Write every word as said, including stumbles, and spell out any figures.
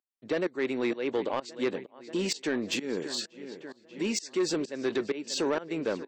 denigratingly labeled Ostjuden, Eastern Jews. These schisms and the debate surrounding them